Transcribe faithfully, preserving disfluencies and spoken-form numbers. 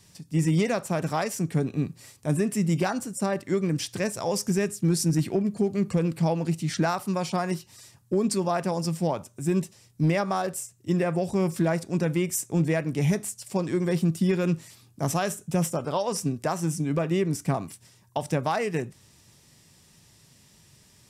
die sie jederzeit reißen könnten, dann sind sie die ganze Zeit irgendeinem Stress ausgesetzt, müssen sich umgucken, können kaum richtig schlafen wahrscheinlich und so weiter und so fort. Sind mehrmals in der Woche vielleicht unterwegs und werden gehetzt von irgendwelchen Tieren. Das heißt, das da draußen, das ist ein Überlebenskampf. Auf der Weide,